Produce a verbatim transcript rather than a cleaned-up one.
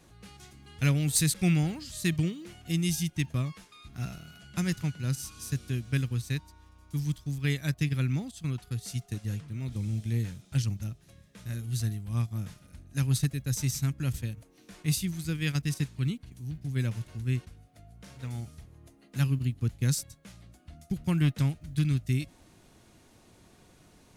Alors on sait ce qu'on mange, c'est bon, et n'hésitez pas à, à mettre en place cette belle recette que vous trouverez intégralement sur notre site directement dans l'onglet Agenda. Euh, vous allez voir, euh, la recette est assez simple à faire. Et si vous avez raté cette chronique, vous pouvez la retrouver dans la rubrique podcast pour prendre le temps de noter